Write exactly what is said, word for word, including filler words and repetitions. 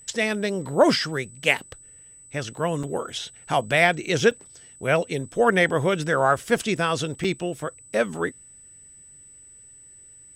standing grocery gap has grown worse. How bad is it? Well, in poor neighborhoods, there are fifty thousand people for every